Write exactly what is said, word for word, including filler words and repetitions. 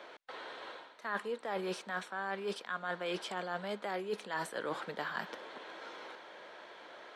تغییر در یک نفر، یک عمل و یک کلمه در یک لحظه رخ می‌دهد.